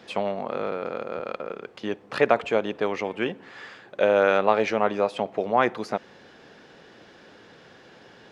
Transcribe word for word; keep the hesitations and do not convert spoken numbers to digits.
Euh, qui est très d'actualité aujourd'hui. Euh, la régionalisation, pour moi, est tout simple.